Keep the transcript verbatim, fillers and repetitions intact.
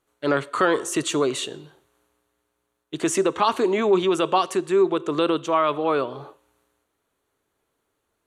in our current situation. Because see, the prophet knew what he was about to do with the little jar of oil.